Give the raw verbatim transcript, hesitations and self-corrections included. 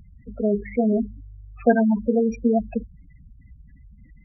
Sus producciones fueron más televisivas que